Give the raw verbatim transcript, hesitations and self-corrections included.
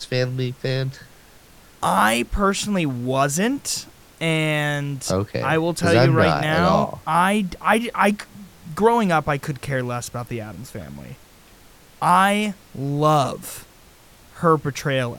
Family fan? I personally wasn't, and okay. I will tell you I'm right now, I, I, I, growing up, I could care less about the Addams Family. I love her portrayal